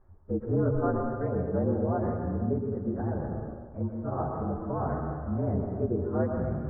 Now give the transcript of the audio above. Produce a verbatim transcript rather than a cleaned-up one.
They came upon a spring of running water in the midst of the island, and saw from afar men digging hard to